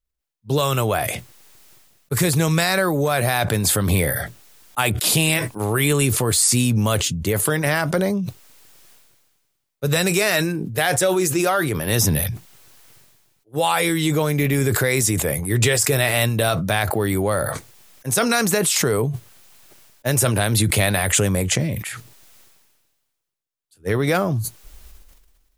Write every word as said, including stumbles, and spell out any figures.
blown away. Because no matter what happens from here, I can't really foresee much different happening. But then again, that's always the argument, isn't it? Why are you going to do the crazy thing? You're just going to end up back where you were. And sometimes that's true. And sometimes you can actually make change. So there we go.